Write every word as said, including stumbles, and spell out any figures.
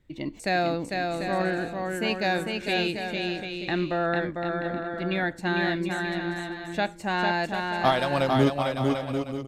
So, so for, for sake of Kate, Kate, Ember, Ember, the New York Times, Chuck Todd. All right, I want to move.